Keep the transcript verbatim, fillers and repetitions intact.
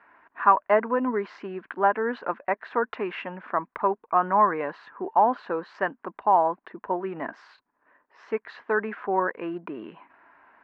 How Edwin received letters of exhortation from Pope Honorius, who also sent the pall to Paulinus. six thirty-four A D